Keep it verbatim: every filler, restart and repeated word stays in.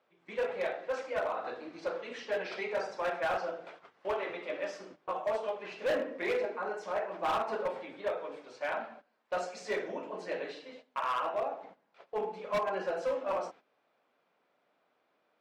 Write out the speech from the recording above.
Wiederkehr, das ist die erwartet. In dieser Briefstelle steht das zwei Verse vor dem mit dem Essen auch ausdrücklich drin. Betet alle Zeit und wartet auf die Wiederkunft des Herrn. Das ist sehr gut und sehr richtig, aber um die Organisation eures